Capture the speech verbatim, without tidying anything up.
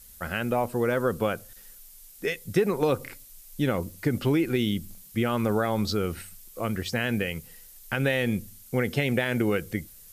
a handoff or whatever, but it didn't look, you know, completely beyond the realms of understanding. And then when it came down to it, the